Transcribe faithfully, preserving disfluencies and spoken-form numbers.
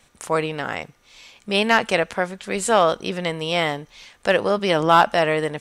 forty-nine. May not get a perfect result even in the end, but it will be a lot better than if